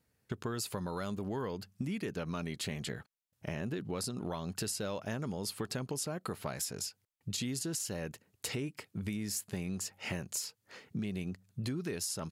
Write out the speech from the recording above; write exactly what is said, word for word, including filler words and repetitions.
Worshippers from around the world needed a money changer, and it wasn't wrong to sell animals for temple sacrifices. Jesus said, "Take these things hence," meaning do this some